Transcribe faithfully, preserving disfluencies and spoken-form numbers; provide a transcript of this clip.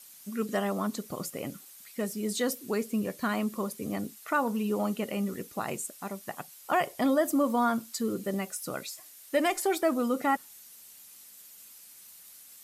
group that I want to post in, because it's just wasting your time posting and probably you won't get any replies out of that. All right, and let's move on to the next source. The next source that we'll look at